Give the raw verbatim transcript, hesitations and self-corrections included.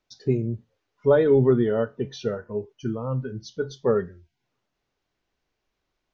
team fly over the Arctic Circle to land in Spitsbergen.